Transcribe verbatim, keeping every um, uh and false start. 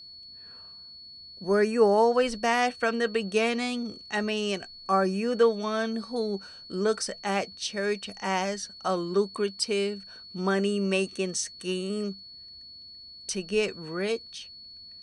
Were you always bad from the beginning? I mean, are you the one who looks at church as a lucrative money-making scheme to get rich?